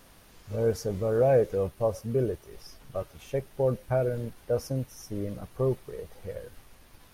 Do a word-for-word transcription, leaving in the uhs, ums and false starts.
There is a variety of possibilities, but the checkerboard pattern doesn't seem appropriate here.